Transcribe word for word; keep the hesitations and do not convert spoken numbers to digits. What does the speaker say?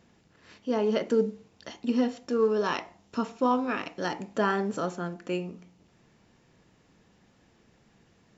ya you had to you have to like perform right like dance or something